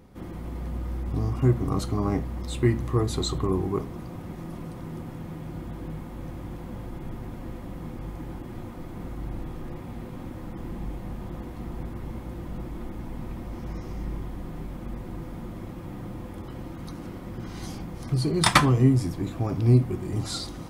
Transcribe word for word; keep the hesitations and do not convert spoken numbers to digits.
I'm hoping that's going to make speed the process up a little bit. Because it is quite easy to be quite neat with these.